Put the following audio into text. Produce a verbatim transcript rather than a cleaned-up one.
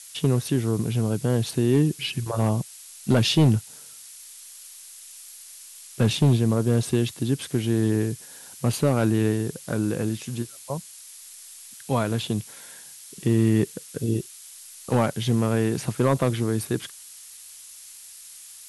Chine aussi, je, j'aimerais bien essayer. J'ai ma... La Chine. La Chine, j'aimerais bien essayer, je t'ai dit, parce que j'ai... Ma sœur, elle est... elle, elle étudie là-bas. Ouais, la Chine. Et, et ouais, j'aimerais... Ça fait longtemps que je veux essayer, parce